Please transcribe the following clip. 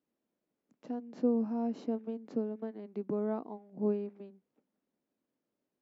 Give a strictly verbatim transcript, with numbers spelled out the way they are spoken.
Chan Soh Ha Charmaine Solomon and Deborah Ong Hui Min